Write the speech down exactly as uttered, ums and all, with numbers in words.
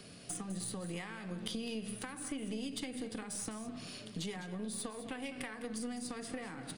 de solo e água que facilite a infiltração de água no solo para a recarga dos lençóis freáticos.